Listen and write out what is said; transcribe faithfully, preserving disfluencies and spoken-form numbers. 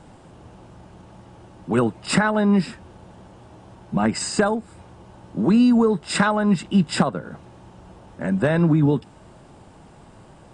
will challenge myself. We will challenge each other. And then we will